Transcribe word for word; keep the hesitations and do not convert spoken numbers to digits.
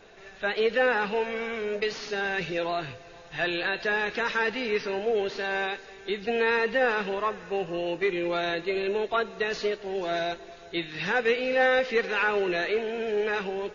فإذا هم بالساهرة هل أتاك حديث موسى إذ ناداه ربه بالوادي المقدس طوى اذهب إلى فرعون إنه